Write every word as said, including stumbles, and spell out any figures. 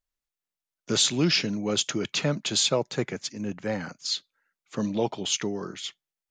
The solution was to attempt to sell tickets in advance from local stores.